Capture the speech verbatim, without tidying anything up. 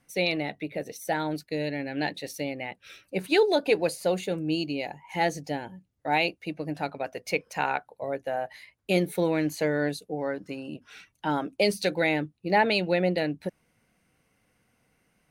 saying that because it sounds good, and I'm not just saying that. If you look at what social media has done, right? People can talk about the TikTok or the influencers or the um, Instagram. You know how many women done put